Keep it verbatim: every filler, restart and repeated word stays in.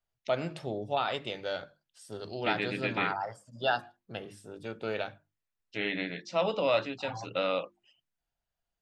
本土化一点的食物对啦，就是对对对对马来西亚美食就对了。对对对，差不多啊，就这样子。呃，